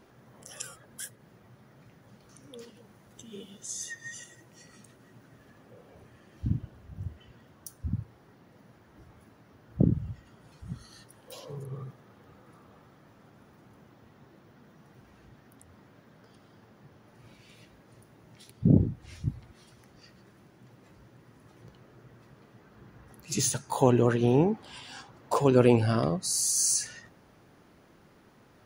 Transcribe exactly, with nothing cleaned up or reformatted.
This. This is a coloring, coloring house.